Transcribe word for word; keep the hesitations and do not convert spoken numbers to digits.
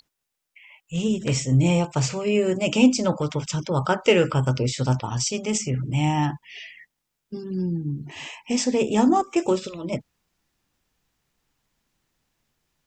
いいですね。やっぱそういうね、現地のことをちゃんと分かってる方と一緒だと安心ですよね。うん。え、それ山結構そのね、